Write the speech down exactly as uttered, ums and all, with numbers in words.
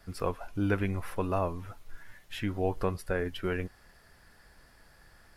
of "Living for Love", she walked on stage wearing